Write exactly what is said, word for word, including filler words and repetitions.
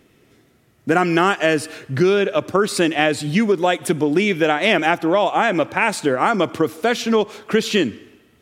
That I'm not as good a person as you would like to believe that I am. After all, I am a pastor. I'm a professional Christian.